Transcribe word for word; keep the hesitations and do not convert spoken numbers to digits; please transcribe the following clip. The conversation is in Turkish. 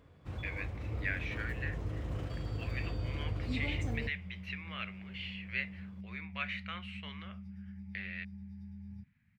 Evet ya şöyle, oyunda on altı çeşit bir de bitim varmış ve oyun baştan sona e,